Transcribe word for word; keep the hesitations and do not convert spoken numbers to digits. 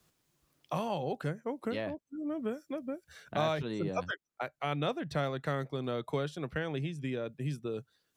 Oh, okay, okay, yeah, okay, not bad, not bad. Actually, uh, another, uh, another Tyler Conklin uh, question. Apparently, he's the uh, he's the